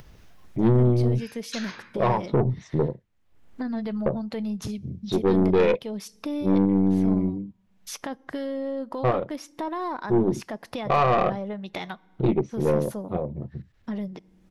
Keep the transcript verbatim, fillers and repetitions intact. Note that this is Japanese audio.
うあの、充ーん。実してなくあ、て、そうなんですね。なのでもう本当にじ自自分で勉分で。強しうーて、そう、ん。資格合はい。格したら、あの、うん。資格手当がもらあえるみたいな。あ、いいですそうね。はいそうそう、はい。あるんで。